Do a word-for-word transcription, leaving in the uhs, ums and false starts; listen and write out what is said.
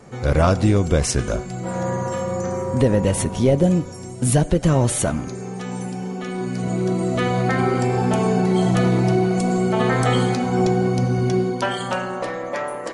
Radio Beseda devedeset jedan zarez osam.